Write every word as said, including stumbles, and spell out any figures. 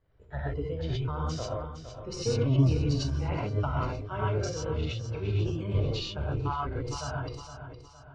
At the finished console, the screen uses a magnified high-resolution three D image of the object site.